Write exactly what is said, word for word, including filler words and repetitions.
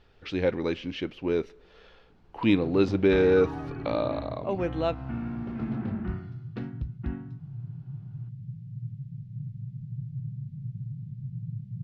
actually had relationships with Queen Elizabeth. Um, oh, would love.